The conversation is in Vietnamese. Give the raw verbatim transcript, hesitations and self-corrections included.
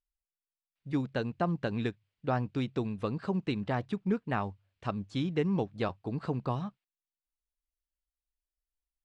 Dù tận tâm tận lực, Đoàn Tùy Tùng vẫn không tìm ra chút nước nào, thậm chí đến một giọt cũng không có.